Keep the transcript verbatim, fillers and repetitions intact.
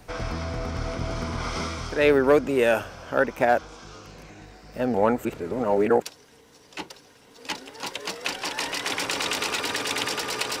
Today we rode the uh, Arctic Cat M one fifty. No, we don't.